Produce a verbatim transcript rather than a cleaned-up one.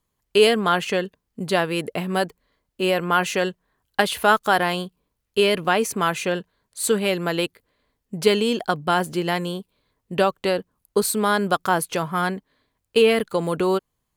air marshal Javed Ahmad, air marshal Ashfaq Arain, air vice marshal Sohail Malik, Jalil Abbas Jilani, doctor Usman Waqas Chauhan, year کوموڈور